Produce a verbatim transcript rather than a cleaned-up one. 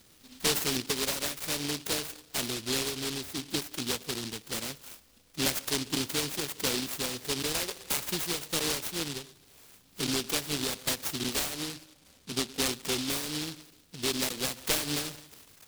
pues se integrará San Lucas a los nueve municipios que ya fueron declarados. Las contingencias que ahí se han generado, así se ha estado haciendo. En el caso de Apatzingán, de Cualcomán, de La Huacana,